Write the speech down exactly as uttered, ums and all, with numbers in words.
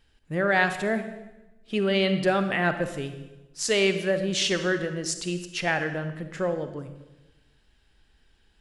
Thereafter, he lay in dumb apathy, save that he shivered and his teeth chattered uncontrollably.